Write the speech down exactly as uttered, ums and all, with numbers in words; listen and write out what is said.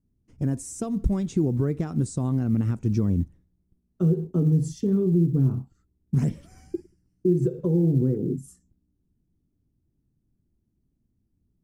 And at some point, she will break out into song, and I'm going to have to join. A, a Miss Sheryl Lee Ralph, right, is always